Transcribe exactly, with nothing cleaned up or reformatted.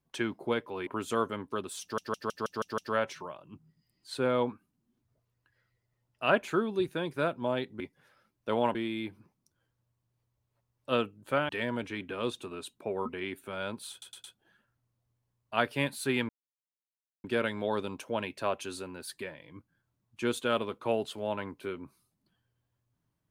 too quickly, preserve him for the stretch, stretch, stretch run. So I truly think that might be, they want to be a fact damage he does to this poor defense. I can't see him getting more than twenty touches in this game, just out of the Colts wanting to